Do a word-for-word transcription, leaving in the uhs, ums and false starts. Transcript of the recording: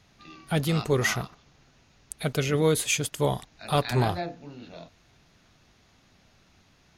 Один Пуруша — это живое существо, Атма.